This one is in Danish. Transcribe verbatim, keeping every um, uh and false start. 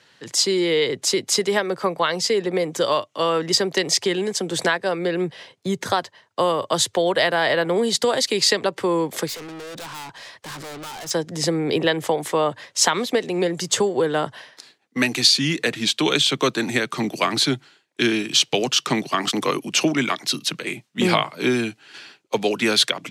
til, til, til det her med konkurrenceelementet og, og ligesom den skelne, som du snakker om mellem idræt og, og sport. Er der, er der nogle historiske eksempler på for eksempel noget, der har, der har været meget, altså ligesom en eller anden form for sammensmeltning mellem de to, eller... Man kan sige, at historisk så går den her konkurrence, øh, sportskonkurrencen går utrolig lang tid tilbage. Vi mm. har, øh, og hvor de har skabt